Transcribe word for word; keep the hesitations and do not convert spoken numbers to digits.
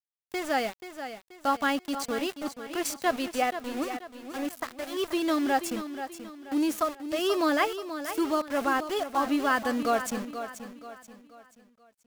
तपाईकी छोरी उत्कृष्ट विद्यार्थी हुन् अनि साह्रै विनम्र छिन्। उनी सधैँ मलाई शुभ प्रभातले अभिवादन गर्छिन्।